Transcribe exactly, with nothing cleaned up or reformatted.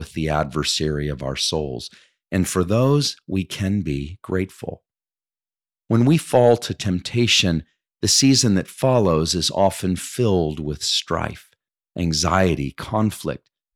with the adversary of our souls. And for those, we can be grateful. When we fall to temptation, the season that follows is often filled with strife, anxiety, conflict,